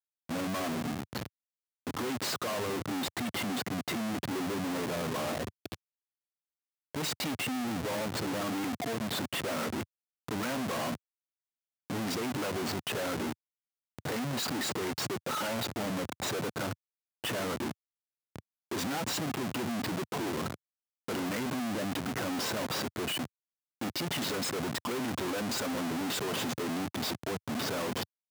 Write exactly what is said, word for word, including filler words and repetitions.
Maimonides, the great scholar whose teachings continue to illuminate our lives. This teaching revolves around the importance of charity. The Rambam, in his eight levels of charity, famously states that the highest form of tzedakah, charity, is not simply giving to the poor, but enabling them to become self-sufficient. He teaches us that it's greater to lend someone the resources they need to support themselves